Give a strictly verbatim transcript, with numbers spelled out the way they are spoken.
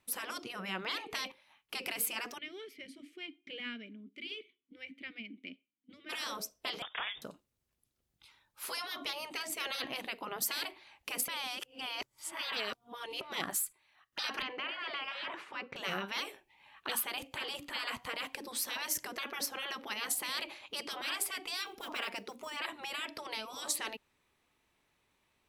salud y obviamente que creciera tu negocio. Eso fue clave, nutrir nuestra mente. Número dos, el descanso. Fuimos bien intencional en reconocer que se que poner más. Aprender a delegar fue clave. Hacer esta lista de las tareas que tú sabes que otra persona lo puede hacer y tomar ese tiempo para que tú pudieras mirar tu negocio